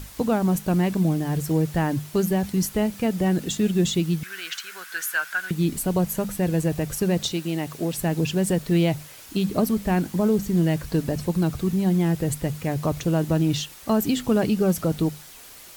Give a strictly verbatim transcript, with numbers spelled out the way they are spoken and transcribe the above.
fogalmazta meg Molnár Zoltán. Hozzáfűzte, kedden sürgősségi gyűlést hívott össze a Tanügyi Szabad Szakszervezetek Szövetségének országos vezetője, így azután valószínűleg többet fognak tudni a nyáltesztekkel kapcsolatban is. Az iskola igazgató